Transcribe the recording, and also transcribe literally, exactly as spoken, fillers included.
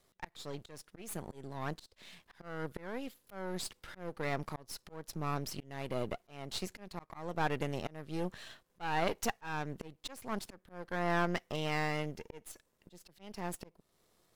actually just recently launched her very first program called Sports Moms United, and she's going to talk all about it in the interview. But um, they just launched their program, and it's just a fantastic